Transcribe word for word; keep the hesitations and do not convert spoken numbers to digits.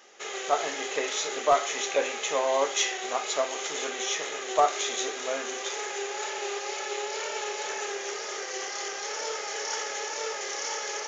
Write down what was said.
That indicates that the battery is getting charged, and that's how much is in the batteries at the moment.